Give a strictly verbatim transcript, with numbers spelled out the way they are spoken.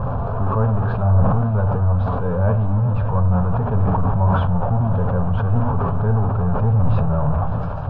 rolliks läheb õlletehaste äri ühiskonnale tegelikult maksma kuritegevuse rikutud elude ja tervise näol.